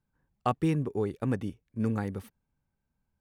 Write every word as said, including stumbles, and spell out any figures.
ꯑꯄꯦꯟꯕ ꯑꯣꯏ ꯑꯃꯗꯤ ꯅꯨꯡꯉꯥꯏꯕ